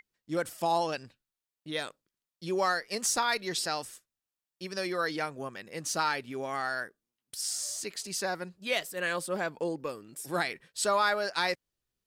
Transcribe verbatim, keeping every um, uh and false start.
You had fallen. Yeah. You are inside yourself, even though you are a young woman. Inside, you are sixty-seven. Yes, and I also have old bones. Right. So I was I